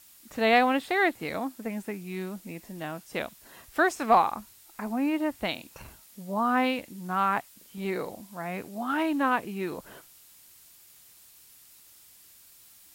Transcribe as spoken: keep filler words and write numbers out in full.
today I want to share with you the things that you need to know too. First of all, I want you to think, why not you, right? Why not you?